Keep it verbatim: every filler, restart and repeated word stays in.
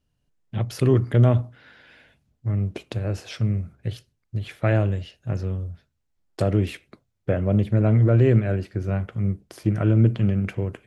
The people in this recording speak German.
Absolut, genau. Und der ist schon echt nicht feierlich. Also dadurch werden wir nicht mehr lange überleben, ehrlich gesagt, und ziehen alle mit in den Tod.